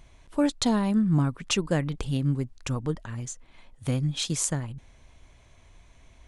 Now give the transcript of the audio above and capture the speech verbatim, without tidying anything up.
For a time, Margaret regarded him with troubled eyes. Then she sighed.